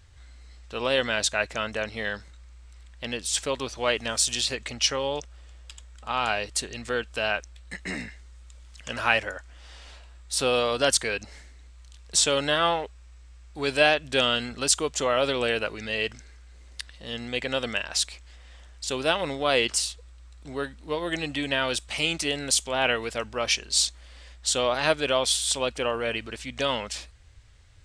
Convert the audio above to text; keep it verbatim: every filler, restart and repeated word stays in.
the layer mask icon down here, and it's filled with white now, so just hit Control I to invert that and hide her. So that's good. So now with that done, let's go up to our other layer that we made and make another mask. So with that one white, we're, what we're going to do now is paint in the splatter with our brushes. So I have it all selected already, but if you don't,